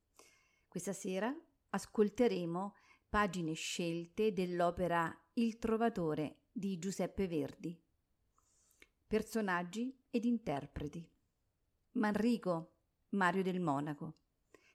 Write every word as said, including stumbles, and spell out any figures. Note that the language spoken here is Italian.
Questa sera ascolteremo pagine scelte dell'opera Il Trovatore di Giuseppe Verdi. Personaggi ed interpreti: Manrico, Mario del Monaco;